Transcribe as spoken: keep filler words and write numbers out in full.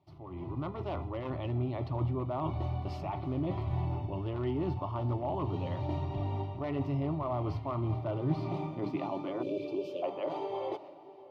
For you. Remember that rare enemy I told you about? The sack mimic? Well, there he is behind the wall over there. Ran into him while I was farming feathers. There's the owlbear to the side there.